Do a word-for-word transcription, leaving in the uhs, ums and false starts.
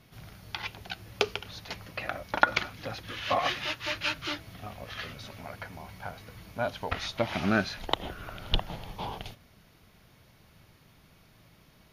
Just take the cap, uh, dust bit off. Oh, let's do this one. Want to come off past it. That's what was stuck on this.